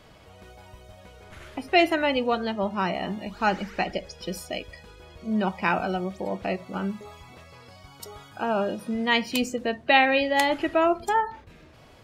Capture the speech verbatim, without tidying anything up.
I suppose I'm only one level higher. I can't expect it to just like knock out a level four Pokemon. Oh, it's a nice use of a berry there, Gibraltar.